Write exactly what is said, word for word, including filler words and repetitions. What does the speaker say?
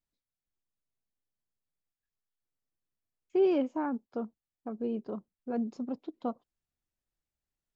Sì, esatto, capito. La- soprattutto